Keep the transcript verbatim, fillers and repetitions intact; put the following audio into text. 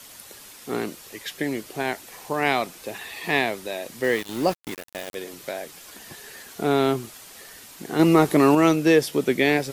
I'm extremely proud to have that. Very lucky to have it, in fact. Uh, I'm not going to run this with the gas